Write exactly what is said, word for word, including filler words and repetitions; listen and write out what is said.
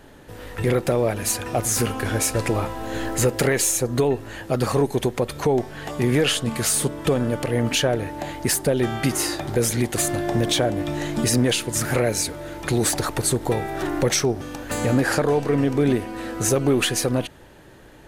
І ратаваліся ад зыркага святла. Затрэсся дол ад грукуту падкоў, і вершнікі з сутоння праімчалі і сталі біць бязлітасна мячамі і змешваць з граззю тлустых пацукоў. Пачуў, яны харобрымі былі, забыўшыся на